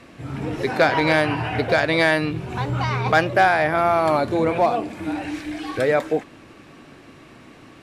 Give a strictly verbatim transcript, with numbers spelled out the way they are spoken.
Dekat dengan dekat dengan pantai. Pantai. Ha, tu nampak. Gaya pok